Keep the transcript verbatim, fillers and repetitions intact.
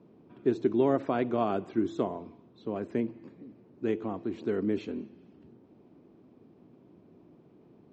is to glorify God through song. So I think they accomplished their mission.